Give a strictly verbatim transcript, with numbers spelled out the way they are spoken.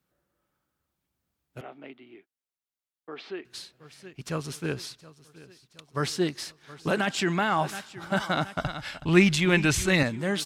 that I've made to you. Verse six, he tells us this. Verse six, let not your mouth lead you into sin. There's